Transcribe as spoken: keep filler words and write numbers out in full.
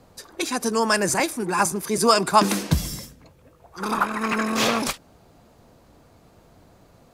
Ich hatte nur meine Seifenblasenfrisur im Kopf.